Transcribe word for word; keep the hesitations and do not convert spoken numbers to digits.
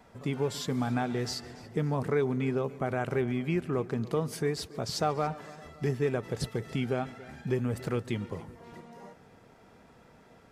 Motivos semanales hemos reunido para revivir lo que entonces pasaba desde la perspectiva de nuestro tiempo.